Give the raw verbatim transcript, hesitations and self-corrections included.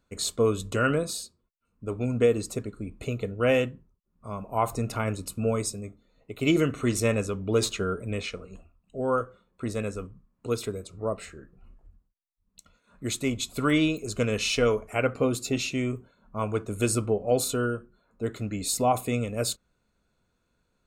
exposed dermis. The wound bed is typically pink and red. Um, oftentimes it's moist, and it, it could even present as a blister initially, or present as a blister that's ruptured. Your stage three is going to show adipose tissue um, with the visible ulcer. There can be sloughing and es